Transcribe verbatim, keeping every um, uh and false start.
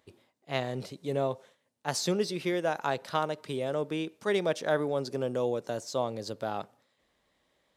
And, you know, as soon as you hear that iconic piano beat, pretty much everyone's going to know what that song is about.